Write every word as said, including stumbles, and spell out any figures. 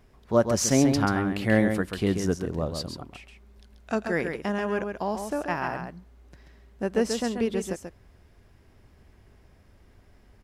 while at the same time caring for kids that they love so much. Agreed. And I would also add that this shouldn't be just a